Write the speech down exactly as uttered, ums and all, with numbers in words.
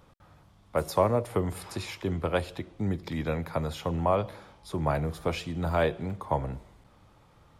Bei zweihundertfünfzig stimmberechtigten Mitgliedern kann es schon mal zu Meinungsverschiedenheiten kommen.